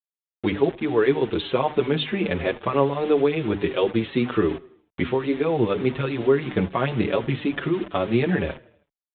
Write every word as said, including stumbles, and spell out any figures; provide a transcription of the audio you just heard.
We hope you were able to solve the mystery and had fun along the way with the L B C crew. Before you go, let me tell you where you can find the L B C crew on the internet.